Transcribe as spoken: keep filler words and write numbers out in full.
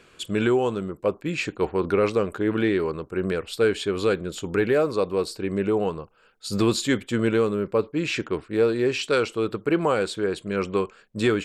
с миллионами подписчиков, вот гражданка Ивлеева, например, вставив себе в задницу бриллиант за двадцать три миллиона, с двадцатью пятью миллионами подписчиков, я, я считаю, что это прямая связь между девочкой